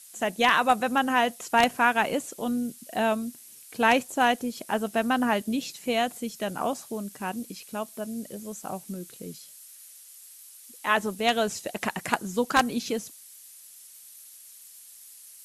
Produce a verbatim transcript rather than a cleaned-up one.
Ja, aber wenn man halt zwei Fahrer ist und ähm, gleichzeitig, also wenn man halt nicht fährt, sich dann ausruhen kann, ich glaube, dann ist es auch möglich. Also wäre es, so kann ich es